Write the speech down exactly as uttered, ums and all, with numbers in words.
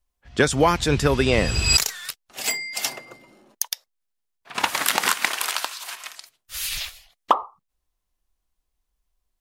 Just watch until the end.